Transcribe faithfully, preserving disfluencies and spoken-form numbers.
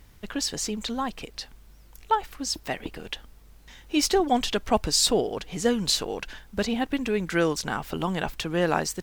Christopher seemed to like it. Life was very good. He still wanted a proper sword, his own sword, but he had been doing drills now for long enough to realise that